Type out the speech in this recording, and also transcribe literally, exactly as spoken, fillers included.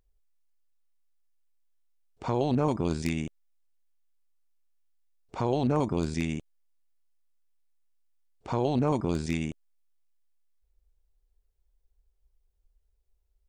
Polnoglazy. Polnoglazy. Polnoglazy.